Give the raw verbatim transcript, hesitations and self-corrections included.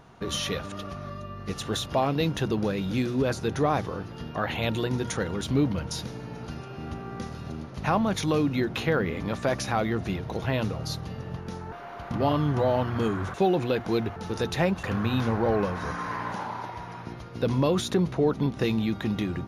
shift. It's responding to the way you, as the driver, are handling the trailer's movements. How much load you're carrying affects how your vehicle handles. One wrong move full of liquid with a tank can mean a rollover. The most important thing you can do to